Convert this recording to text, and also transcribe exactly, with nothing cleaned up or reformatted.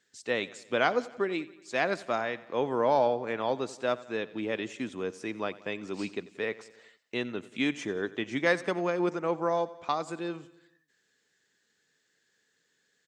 stakes. But I was pretty satisfied overall, and all the stuff that we had issues with seemed like things that we could fix in the future. Did you guys come away with an overall positive